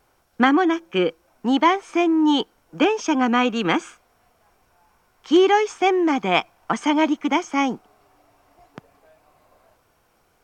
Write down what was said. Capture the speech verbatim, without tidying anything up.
まもなくにばん線に電車が参ります。黄色い線までお下がりください。